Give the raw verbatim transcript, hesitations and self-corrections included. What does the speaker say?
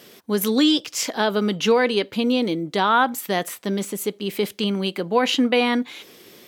was leaked of a majority opinion in Dobbs, that's the Mississippi fifteen-week abortion ban.